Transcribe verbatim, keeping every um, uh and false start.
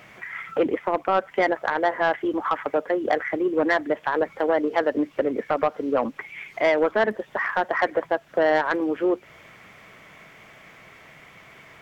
الإصابات كانت أعلاها في محافظتي الخليل ونابلس على التوالي، هذا بالنسبة للإصابات اليوم. وزارة الصحة تحدثت عن وجود